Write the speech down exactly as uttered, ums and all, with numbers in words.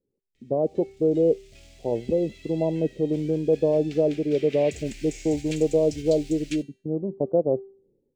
daha çok böyle fazla enstrümanla çalındığında daha güzeldir ya da daha kompleks olduğunda daha güzeldir diye düşünüyordum. Fakat